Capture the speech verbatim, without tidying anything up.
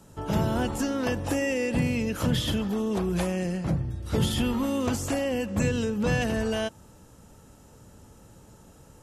हाथ में तेरी खुशबू है, खुशबू से दिल बहला।